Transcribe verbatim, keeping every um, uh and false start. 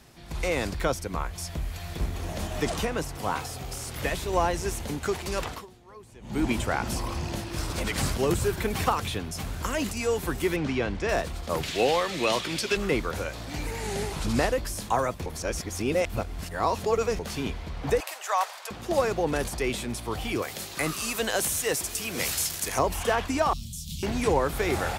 and customize. The Chemist class specializes in cooking up corrosive booby traps and explosive concoctions, ideal for giving the undead a warm welcome to the neighborhood. Medics are a team. They can drop deployable med stations for healing and even assist teammates to help stack the odds in your favor.